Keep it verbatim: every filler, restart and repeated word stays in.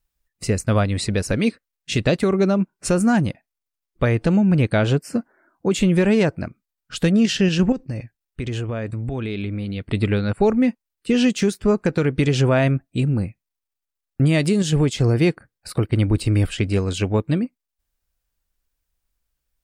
Все основания у себя самих считать органом сознания. Поэтому мне кажется очень вероятным, что низшие животные переживают в более или менее определенной форме те же чувства, которые переживаем и мы. Ни один живой человек, сколько-нибудь имевший дело с животными,